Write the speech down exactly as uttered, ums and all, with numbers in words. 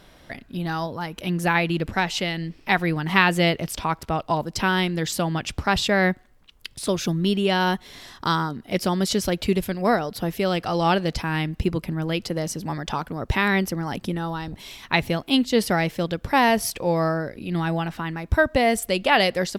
You know, like anxiety, depression, everyone has it. It's talked about all the time. There's so much pressure, social media. Um, it's almost just like two different worlds. So I feel like a lot of the time people can relate to this is when we're talking to our parents and we're like, you know, I'm, I feel anxious or I feel depressed or, you know, I want to find my purpose. They get it. They're